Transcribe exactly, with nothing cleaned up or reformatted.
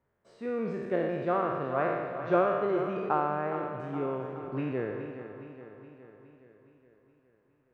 Assumes it's going to be Jonathan, right? Jonathan is the ideal leader.